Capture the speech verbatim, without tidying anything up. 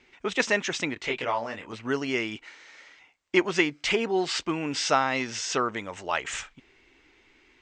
it was just interesting to take it all in. It was really a, it was a tablespoon size serving of life.